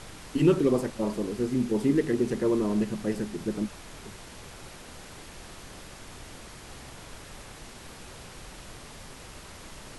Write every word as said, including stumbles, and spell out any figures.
Y no te lo vas a acabar solo. O sea, es imposible que alguien se acabe una bandeja paisa completamente.